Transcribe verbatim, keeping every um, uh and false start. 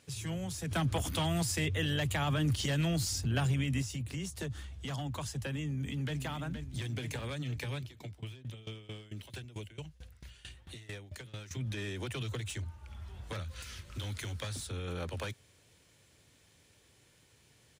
C'est important, c'est la caravane qui annonce l'arrivée des cyclistes. Il y aura encore cette année une, une belle caravane. Il y a une belle caravane, une caravane qui est composée d'une trentaine de voitures et auquel on ajoute des voitures de collection. Voilà, donc on passe à peu près